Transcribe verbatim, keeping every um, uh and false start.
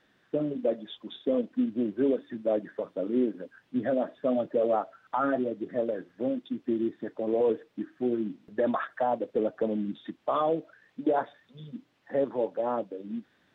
da discussão que envolveu a cidade de Fortaleza em relação àquela área de relevante interesse ecológico que foi demarcada pela Câmara Municipal e assim revogada e